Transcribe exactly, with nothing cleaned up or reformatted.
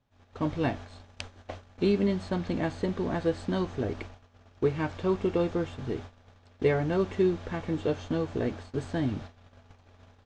complex. Even in something as simple as a snowflake, we have total diversity. There are no two patterns of snowflakes the same.